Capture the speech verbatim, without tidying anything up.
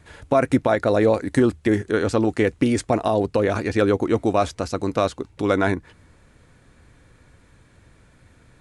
parkkipaikalla jo kyltti, jossa luki, että piispan auto ja, ja siellä joku, joku vastassa, kun taas kun tulee näihin